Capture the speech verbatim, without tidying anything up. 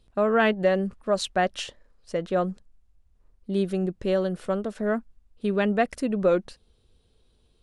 "All right then, Crosspatch," said Jan. Leaving the pail in front of her, he went back to the boat.